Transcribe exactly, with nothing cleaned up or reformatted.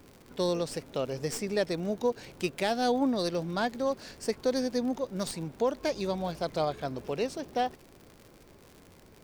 todos los sectores, decirle a Temuco que cada uno de los macro sectores de Temuco nos importa y vamos a estar trabajando. Por eso está